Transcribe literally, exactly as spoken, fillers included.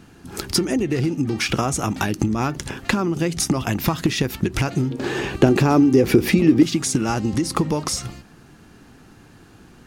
Zum Ende der Hindenburgstraße am Alten Markt kam rechts noch ein Fachgeschäft mit Platten. Dann kam der für viele wichtigste Laden Discobox.